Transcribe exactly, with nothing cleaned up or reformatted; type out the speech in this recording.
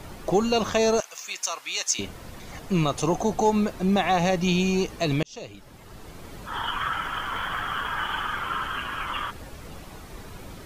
كل الخير في تربيته. نترككم مع هذه المشاهد.